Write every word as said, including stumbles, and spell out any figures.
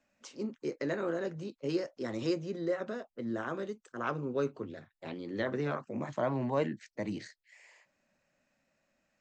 في اللي انا بقولها لك دي هي يعني هي دي اللعبه اللي عملت العاب الموبايل كلها، يعني اللعبه دي رقم واحد في العاب الموبايل في التاريخ.